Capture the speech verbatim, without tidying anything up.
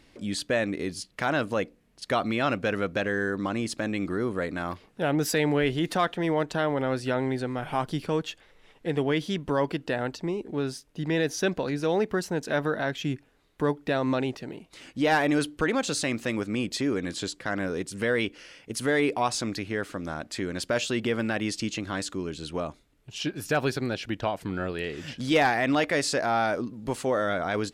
you spend is kind of like it's got me on a bit of a better money spending groove right now. Yeah, I'm the same way. He talked to me one time when I was young, and he's my hockey coach. And the way he broke it down to me was he made it simple. He's the only person that's ever actually broke down money to me. Yeah, and it was pretty much the same thing with me too. And it's just kind of, it's very, it's very awesome to hear from that too. And especially given that he's teaching high schoolers as well. It's definitely something that should be taught from an early age. Yeah, and like I said uh, before, uh, I was